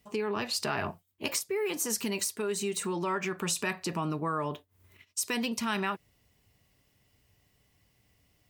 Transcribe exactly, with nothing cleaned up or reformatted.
healthier lifestyle. Experiences can expose you to a larger perspective on the world. Spending time out